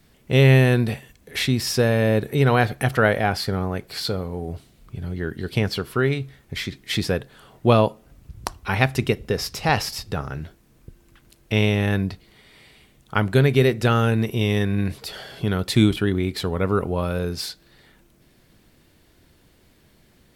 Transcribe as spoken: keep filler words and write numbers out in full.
And she said, you know, after I asked, you know, like, so, you know, you're, you're cancer free. And she, she said, well, I have to get this test done, and I'm going to get it done in, you know, two, three weeks or whatever it was.